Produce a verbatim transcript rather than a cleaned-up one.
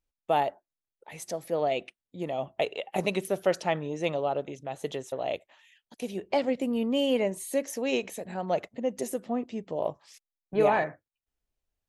but I still feel like, you know, I, I think it's the first time using a lot of these messages for like, I'll give you everything you need in six weeks. And I'm like, I'm going to disappoint people. You yeah. are.